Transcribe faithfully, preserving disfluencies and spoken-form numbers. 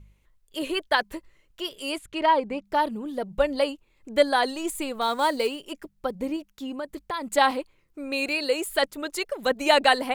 ਇਹ ਤੱਥ ਕੀ ਇਸ ਕਿਰਾਏ ਦੇ ਘਰ ਨੂੰ ਲੱਭਣ ਲਈ ਦਲਾਲੀ ਸੇਵਾਵਾਂ ਲਈ ਇੱਕ ਪੱਧਰੀ ਕੀਮਤ ਢਾਂਚਾ ਹੈ, ਮੇਰੇ ਲਈ ਸੱਚਮੁੱਚ ਇੱਕ ਵਧੀਆ ਗੱਲ ਹੈ।